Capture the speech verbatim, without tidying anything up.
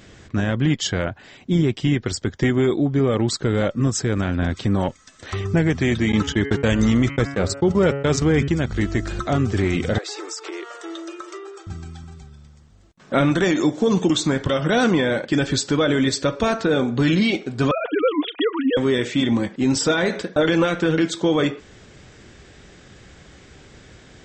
аблічча і якія перспектывы ў беларускага нацыянальнага кіно. На гэтыя ды іншыя пытанні Міхася Скоблы адказвае кінакрытык Андрей Расінскі. Андрей, у конкурснай праграме кінафестывалю «Лістапад» былі два фильмы «Инсайд» Ренаты Грицковой